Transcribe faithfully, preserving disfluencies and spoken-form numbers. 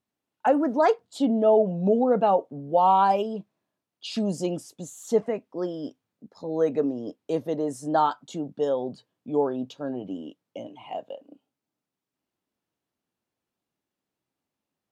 I would like to know more about why choosing specifically polygamy if it is not to build your eternity in heaven.